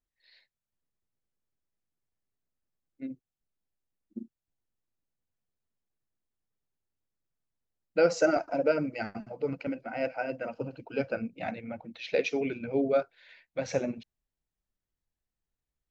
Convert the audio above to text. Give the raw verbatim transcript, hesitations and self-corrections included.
مم. لا بس انا انا بقى يعني الموضوع مكمل معايا لحد ده. انا فتره الكليه كان يعني ما كنتش لاقي شغل اللي هو مثلا